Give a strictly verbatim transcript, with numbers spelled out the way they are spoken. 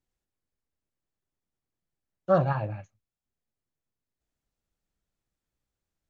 อ่าได้ได้